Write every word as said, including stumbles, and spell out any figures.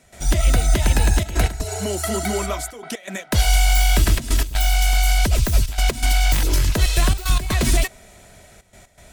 More food, more love, still getting it.